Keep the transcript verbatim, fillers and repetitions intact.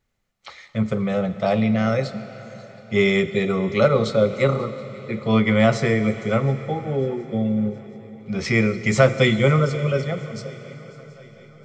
enfermedad mental ni nada de eso. Eh, pero claro, o sea, que es como que me hace cuestionarme un poco, como decir, quizás estoy yo en una simulación, no sé.